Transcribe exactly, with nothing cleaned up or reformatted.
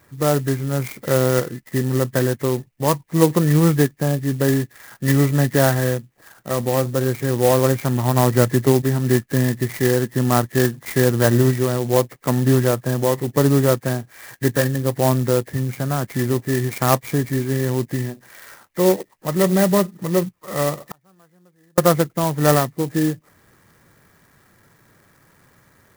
बार business की मतलब पहले तो बहुत लोग तो न्यूज़ देखते हैं कि भाई न्यूज़ में क्या है, अ, बहुत बड़े से वॉर वाली संभावना हो जाती है, तो वो भी हम देखते हैं कि शेयर की मार्केट शेयर वैल्यू जो है वो बहुत कम भी हो जाते हैं, बहुत ऊपर भी हो जाते हैं, डिपेंडिंग अपॉन द थिंग्स, है ना, चीज़ों के हिसाब से चीज़ें होती हैं। तो मतलब मैं बहुत मतलब अ, आसान भाषा में बस यही बता सकता हूँ फिलहाल आपको कि